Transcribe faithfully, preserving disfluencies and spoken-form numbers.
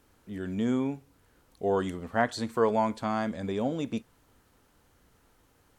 you're new or you've been practicing for a long time and they only be